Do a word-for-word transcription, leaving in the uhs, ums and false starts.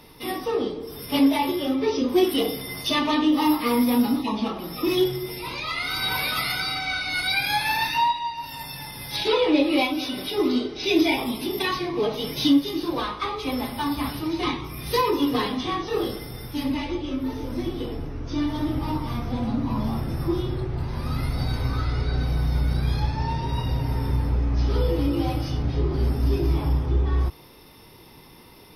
要注意，现在已经执行会见，相关地方按人们方向地区。所有人员请注意，现在已经发生火警，请尽速往安全门方向疏散。所有机关请注意，现在已经执行会见，相关地方按人们方向地区。所有人员请注意，现在。